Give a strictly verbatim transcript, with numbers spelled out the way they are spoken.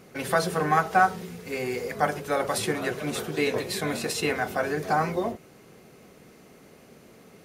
In fase formata è partita dalla passione di alcuni studenti che si sono messi assieme a fare del tango.